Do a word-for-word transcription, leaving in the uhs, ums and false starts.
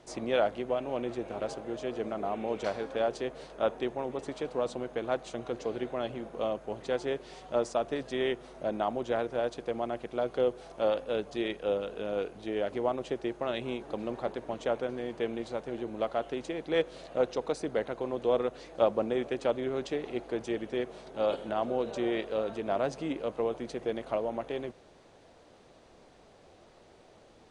Senior આગેવાનો અને જે ધારાસભ્યો છે જેમના નામો જાહેર થયા છે તે પણ ઉપસ્થિત છે. થોડા સમય પહેલા જ શંકર ચૌધરી પણ અહીં પહોંચ્યા છે. સાથે જે નામો જાહેર થયા છે તેમાંના કેટલાક જે જે આગેવાનો છે તે પણ અહીં કમલમ ખાતે પહોંચ્યા હતા અને તેમની સાથે જે મુલાકાત થઈ છે. એટલે ચોક્કસથી બેઠકોનો દોર બંને રીતે ચાલી રહ્યો છે. એક જે રીતે નામો જે જે નારાજગી પ્રવૃત્તિ છે તેને ખાળવા માટે અને